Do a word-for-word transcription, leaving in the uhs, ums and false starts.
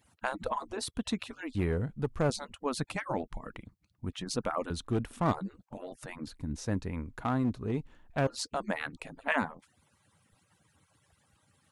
and on this particular year the present was a carol party, which is about as good fun, all things consenting kindly, as a man can have.